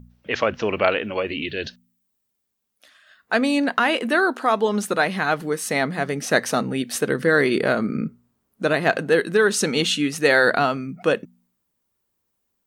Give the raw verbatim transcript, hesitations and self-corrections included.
if I'd thought about it in the way that you did. I mean, I there are problems that I have with Sam having sex on leaps that are very um that I have there there are some issues there um but